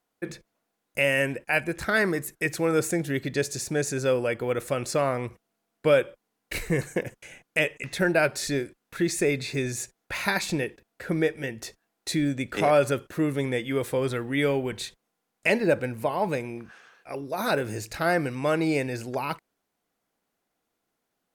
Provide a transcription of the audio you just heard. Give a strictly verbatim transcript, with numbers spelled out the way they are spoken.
it. And at the time, it's it's one of those things where you could just dismiss as, oh, like, what a fun song. But it, it turned out to presage his passionate commitment to the cause yeah. of proving that U F Os are real, which ended up involving a lot of his time and money and his lock